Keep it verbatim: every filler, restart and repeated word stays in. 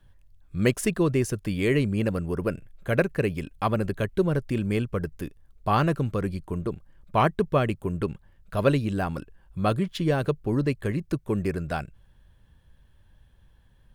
Mexico தேசத்து ஏழை மீனவன் ஒருவன் கடற்கரையில் அவனது கட்டுமரத்தில் மேல் படுத்து பானகம் பருகிக் கொண்டும் பாட்டுப் பாடிக் கொண்டும் கவலையில்லாமல் மகிழ்ச்சியாகப் பொழுதைக் கழித்துக் கொண்டிருந்தான்.